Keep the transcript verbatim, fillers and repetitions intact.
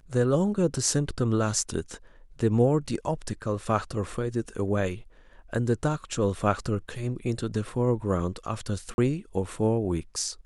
The longer the symptom lasted, the more the optical factor faded away, and the tactual factor came into the foreground after three or four weeks.